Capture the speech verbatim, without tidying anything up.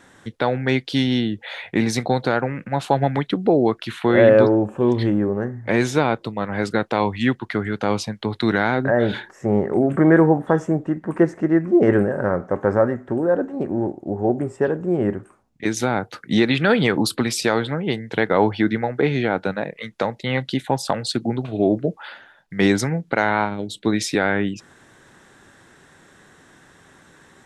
Então, meio que eles encontraram uma forma muito boa, que foi, É, bot- o, foi o Rio, né? é exato, mano, resgatar o Rio, porque o Rio tava sendo torturado. É, sim. O primeiro roubo faz sentido porque eles queriam dinheiro, né? Ah, então, apesar de tudo, era dinheiro. O, o roubo em si era dinheiro. Exato. E eles não iam, os policiais não iam entregar o Rio de mão beijada, né? Então tinha que forçar um segundo roubo mesmo para os policiais